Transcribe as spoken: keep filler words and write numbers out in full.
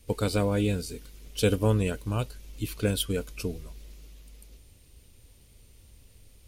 Pokazała język, czerwony jak mak i wklęsły jak czółno.